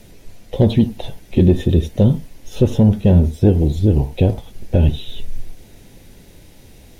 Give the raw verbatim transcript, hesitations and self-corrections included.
trente-huit quai des Célestins, soixante-quinze, zéro zéro quatre, Paris